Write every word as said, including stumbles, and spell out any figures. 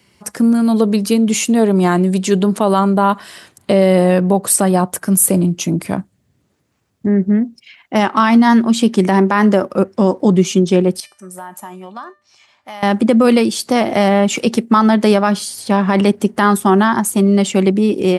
yatkınlığın olabileceğini düşünüyorum, yani vücudun falan da e, boksa yatkın senin çünkü. Hı hı. E, aynen o şekilde. Hani ben de o, o, o düşünceyle çıktım zaten yola. E, bir de böyle işte e, şu ekipmanları da yavaşça hallettikten sonra seninle şöyle bir e,